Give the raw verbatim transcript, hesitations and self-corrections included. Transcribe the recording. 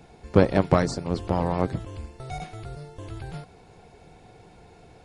But M. Bison was Balrog.